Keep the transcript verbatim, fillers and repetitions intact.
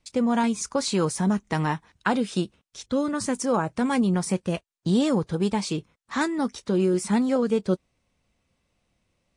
してもらい少し収まったが、ある日、祈祷の札を頭に乗せて、家を飛び出し、藩の木という山陽でと、